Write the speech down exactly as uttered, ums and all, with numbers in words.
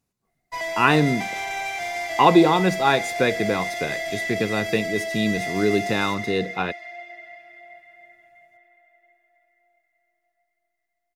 I'm I'll be honest, I expect a bounce back just because I think this team is really talented. I